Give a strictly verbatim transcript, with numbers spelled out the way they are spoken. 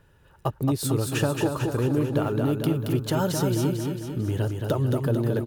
अपनी सुरक्षा को खतरे में डालने के विचार से ही मेरा दम निकलने लगा।